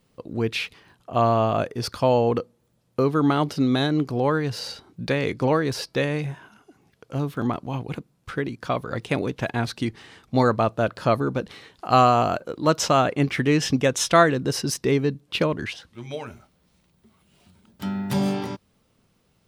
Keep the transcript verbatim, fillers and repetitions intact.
which uh, is called Over Mountain Men, Glorious Day. Glorious Day over my... Wow, what a pretty cover. I can't wait to ask you more about that cover. But uh, let's uh, introduce and get started. This is David Childers. Good morning.